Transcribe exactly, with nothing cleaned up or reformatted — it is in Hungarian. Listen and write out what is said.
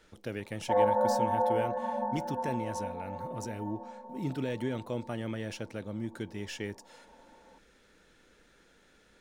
A tevékenységének köszönhetően mit tud tenni ez ellen az é u? Indul egy olyan kampány, amely esetleg a működését